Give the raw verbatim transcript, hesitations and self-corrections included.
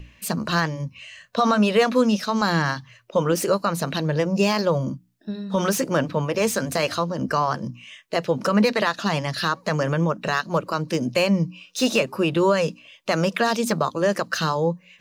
สัมพันธ์พอมามีเรื่องพวกนี้เข้ามาผมรู้สึกว่าความสัมพันธ์มันเริ่มแย่ลงผมรู้สึกเหมือนผมไม่ได้สนใจเขาเหมือนก่อนแต่ผมก็ไม่ได้ไปรักใครนะครับแต่เหมือนมันหมดรักหมดความตื่นเต้นขี้เกียจคุยด้วยแต่ไม่กล้าที่จะบอกเลิกกับเขา